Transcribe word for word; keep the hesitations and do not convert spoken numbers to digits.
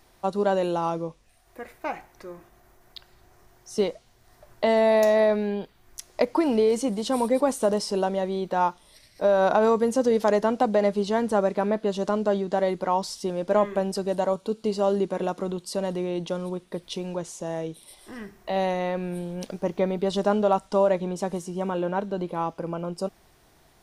Patura del lago. Perfetto. Sì. Ehm, E, quindi sì, diciamo che questa adesso è la mia vita. Eh, avevo pensato di fare tanta beneficenza perché a me piace tanto aiutare i prossimi, però Mm, penso che darò tutti i soldi per la produzione di John Wick cinque e sei. mm. Ehm, perché mi piace tanto l'attore che mi sa che si chiama Leonardo DiCaprio, ma non so